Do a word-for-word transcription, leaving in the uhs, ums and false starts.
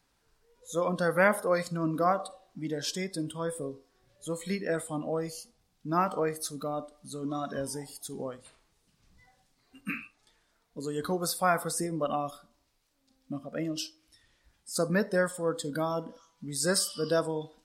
So unterwerft euch nun Gott, widersteht dem Teufel, so flieht er von euch. Naht euch zu Gott, so naht er sich zu euch. Also Jakobus five, vers sieben und acht, noch auf Englisch. Submit therefore to God, resist the devil,